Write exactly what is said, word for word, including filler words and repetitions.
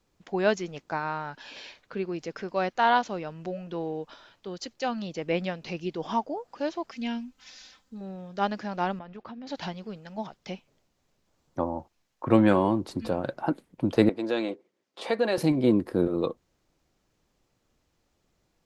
보여지니까. 그리고 이제 그거에 따라서 연봉도 또 측정이 이제 매년 되기도 하고, 그래서 그냥 뭐 나는 그냥 나름 만족하면서 다니고 있는 것 같아. 어, 그러면 진짜 음. 한, 좀 되게 굉장히 최근에 생긴 그